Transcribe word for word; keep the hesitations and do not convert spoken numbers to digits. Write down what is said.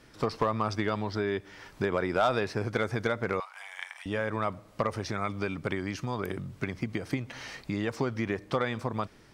Estos programas, digamos, de, de variedades, etcétera, etcétera, pero ella era una profesional del periodismo de principio a fin y ella fue directora informativa